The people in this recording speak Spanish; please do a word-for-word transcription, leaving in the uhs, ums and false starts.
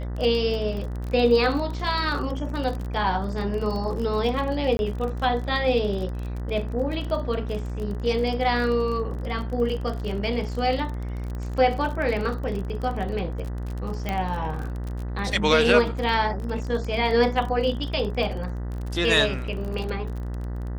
eh, tenía mucha muchas fanaticadas, o sea, no, no dejaron de venir por falta de, de público, porque sí tiene gran, gran público aquí en Venezuela. Fue por problemas políticos realmente, o sea, sí, de nuestra, nuestra sociedad, nuestra política interna. Tienen, que, que me imagino.